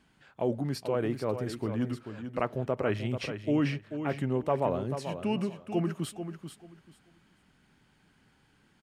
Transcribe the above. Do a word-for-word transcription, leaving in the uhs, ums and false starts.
alguma história aí que ela tem escolhido para contar pra gente hoje aqui no Eu Tava Lá. Antes de tudo, como de costume,